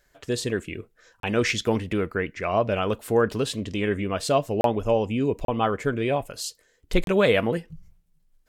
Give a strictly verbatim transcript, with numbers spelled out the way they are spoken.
to this interview. I know she's going to do a great job, and I look forward to listening to the interview myself along with all of you upon my return to the office. Take it away, Emily.